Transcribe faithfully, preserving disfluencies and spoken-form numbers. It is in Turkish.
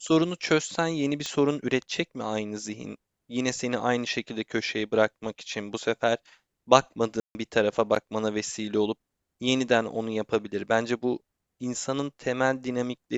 Sorunu çözsen yeni bir sorun üretecek mi aynı zihin? Yine seni aynı şekilde köşeye bırakmak için bu sefer bakmadığın bir tarafa bakmana vesile olup yeniden onu yapabilir. Bence bu insanın temel dinamikleri